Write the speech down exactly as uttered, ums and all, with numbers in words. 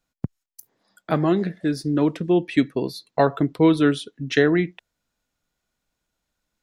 Among his notable pupils are composers Jerry